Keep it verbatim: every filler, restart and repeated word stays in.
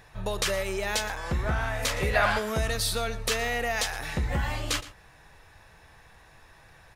Botella y las mujeres solteras.